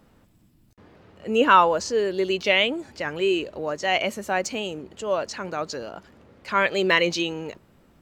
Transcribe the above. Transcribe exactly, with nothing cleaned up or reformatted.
你好，我是 Lily Zhang 蒋丽，我在 S S I Team 做倡导者 ，currently managing